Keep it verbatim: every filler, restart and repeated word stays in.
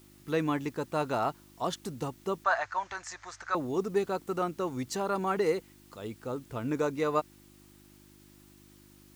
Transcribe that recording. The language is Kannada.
ಅಪ್ಲೈ ಮಾಡ್ಲಿಕತ್ತಾಗ ಅಷ್ಟ್ ದಪ್ ದಪ್ಪ ಅಕೌಂಟೆನ್ಸಿ ಪುಸ್ತಕ ಓದ್ಬೇಕಾಗ್ತದ ಅಂತ ವಿಚಾರ ಮಾಡೇ ಕೈಕಾಲ್ ತಣ್ಣಗಾಗ್ಯಾವ.